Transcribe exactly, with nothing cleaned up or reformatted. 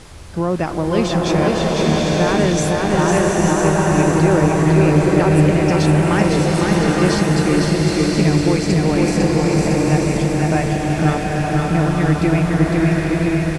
grow that relationship, that is that is that is the way to do it. That's in addition to my vision, in addition to, you know, voice to voice and voice and that nature. But um, you know, when you're doing you're doing you're doing